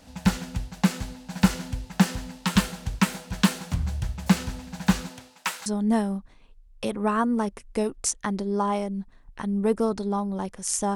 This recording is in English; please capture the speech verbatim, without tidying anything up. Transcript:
Or no, it ran like a goat and a lion, and wriggled along like a serpent.